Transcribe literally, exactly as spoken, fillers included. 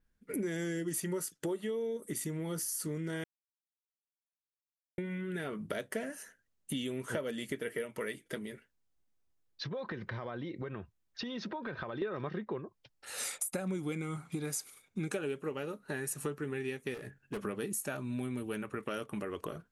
Eh, hicimos pollo, hicimos una, una vaca y un Oh, jabalí que trajeron por ahí también. supongo que el jabalí, bueno, sí, supongo que el jabalí era lo más rico, ¿no? Está muy bueno, vieras. Nunca lo había probado. Ah, ese fue el primer día que lo probé. Está muy, muy bueno preparado con barbacoa.